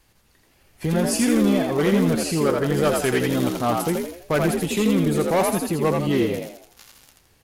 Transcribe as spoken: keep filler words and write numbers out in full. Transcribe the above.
Финансирование временных сил Организации Объединенных Наций по обеспечению безопасности в Абьее.